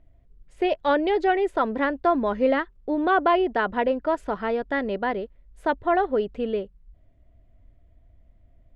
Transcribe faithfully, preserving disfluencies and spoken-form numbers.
ସେ ଅନ୍ୟ ଜଣେ ସମ୍ଭ୍ରାନ୍ତ ମହିଳା ଉମାବାଈ ଦାଭାଡେଙ୍କ ସହାୟତା ନେବାରେ ସଫଳ ହୋଇଥିଲେ ।